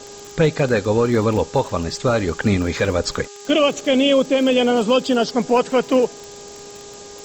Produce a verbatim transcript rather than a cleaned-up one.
Pa i kada je govorio vrlo pohvalne stvari o Kninu i Hrvatskoj. Hrvatska nije utemeljena na zločinačkom pothvatu,